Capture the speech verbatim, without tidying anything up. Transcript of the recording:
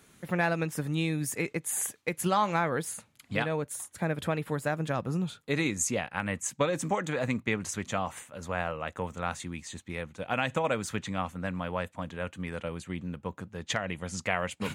different elements of news. It, it's it's long hours. Yeah. You know, it's kind of a twenty-four seven job, isn't it? It is, yeah. And it's, well, it's important to, I think, be able to switch off as well. Like over the last few weeks, just be able to. And I thought I was switching off, and then my wife pointed out to me that I was reading the book, the Charlie versus Garrett book,